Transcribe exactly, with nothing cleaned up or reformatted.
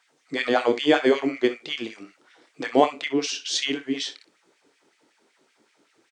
Genealogia deorum gentilium, de montibus Silvis